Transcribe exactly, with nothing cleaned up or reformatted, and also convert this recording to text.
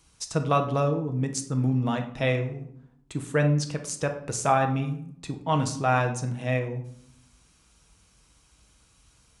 Studladlow amidst the moonlight pale, two friends kept step beside me, two honest lads in hail.